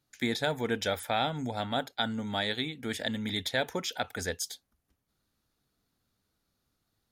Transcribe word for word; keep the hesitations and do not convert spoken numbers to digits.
Später wurde Dschafar Muhammad an-Numairi durch einen Militärputsch abgesetzt.